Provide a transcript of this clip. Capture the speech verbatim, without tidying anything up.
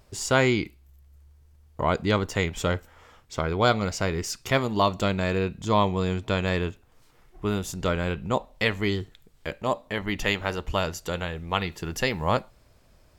say, right, the other team. So, sorry, the way I'm going to say this, Kevin Love donated, Zion Williams donated, Williamson donated. Not every, not every team has a player that's donated money to the team, right?